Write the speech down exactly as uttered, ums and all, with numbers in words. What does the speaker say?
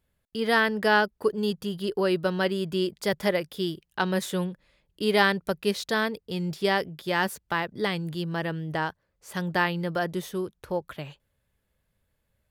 ꯏꯔꯥꯟꯒ ꯀꯨꯠꯅꯤꯇꯤꯒꯤ ꯑꯣꯏꯕ ꯃꯔꯤꯗꯤ ꯆꯠꯊꯔꯛꯈꯤ ꯑꯃꯁꯨꯡ ꯏꯔꯥꯟ ꯄꯥꯀꯤꯁꯇꯥꯟ ꯏꯟꯗꯤꯌꯥ ꯒ꯭ꯌꯥꯁ ꯄꯥꯏꯞꯂꯥꯏꯟꯒꯤ ꯃꯔꯝꯗ ꯁꯪꯗꯥꯏꯅꯕ ꯑꯗꯨꯁꯨ ꯊꯣꯛꯈ꯭ꯔꯦ꯫